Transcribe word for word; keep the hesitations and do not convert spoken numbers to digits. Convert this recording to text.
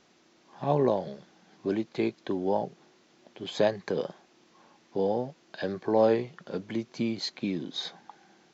how long will it take to walk to Centre for Employability Skills